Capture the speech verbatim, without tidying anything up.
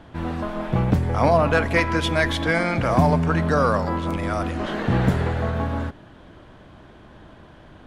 I want to dedicate this next tune to all the pretty girls in the audience.